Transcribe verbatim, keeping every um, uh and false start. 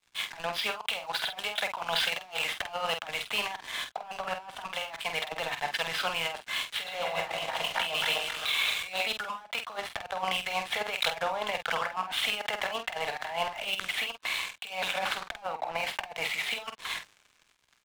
anunció que Australia reconocerá el Estado de Palestina cuando la Asamblea General de las Naciones Unidas se reúna en septiembre. El diplomático estadounidense declaró en el programa siete treinta de la cadena A B C que el resultado con esta decisión